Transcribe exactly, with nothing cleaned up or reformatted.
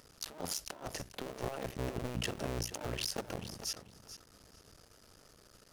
Swans started to arrive in the region and establish settlements.